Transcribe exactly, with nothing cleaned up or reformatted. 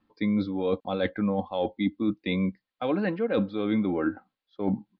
things work. I like to know how people think. I've always enjoyed observing the world. So